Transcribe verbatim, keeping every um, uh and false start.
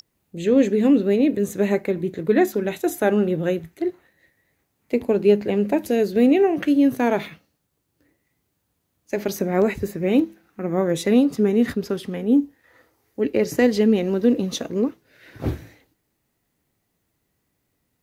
بجوج بهم زوينين بالنسبه هكا لبيت الكلاس ولا حتى الصالون اللي بغى يبدل. ديكور ديال الامطات زوينين ونقيين صراحه. صفر سبعة واحد وسبعين أربعة وعشرين ثمانين خمسة وثمانين والارسال جميع المدن ان شاء الله.